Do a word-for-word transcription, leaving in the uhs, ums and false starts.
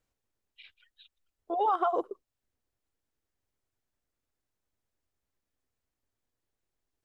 Waouh!